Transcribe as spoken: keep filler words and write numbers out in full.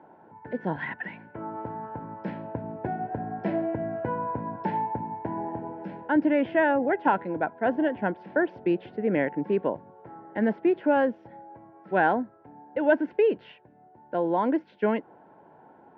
It's all happening. On today's show, we're talking about President Trump's first speech to the American people. And the speech was, well, it was a speech. The longest joint